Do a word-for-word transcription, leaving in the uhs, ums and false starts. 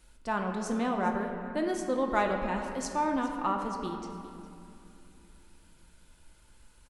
Donald is a male robber. Then this little bridle path is far enough off his beat.